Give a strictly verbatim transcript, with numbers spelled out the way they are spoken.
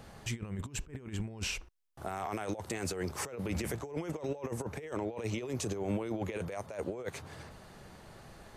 υγειονομικούς περιορισμούς. Uh, I know lockdowns are incredibly difficult and we've got a lot of repair and a lot of healing to do and we will get about that work.